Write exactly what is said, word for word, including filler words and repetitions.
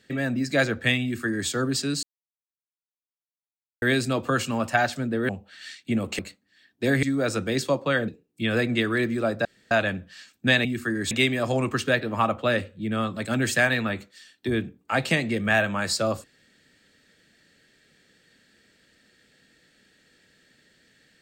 Hey man, these guys are paying you for your services. There is no personal attachment. There is no, you know, kick. They're you as a baseball player, and you know they can get rid of you like that. And then you for your gave me a whole new perspective on how to play. You know, like understanding, like, dude, I can't get mad at myself.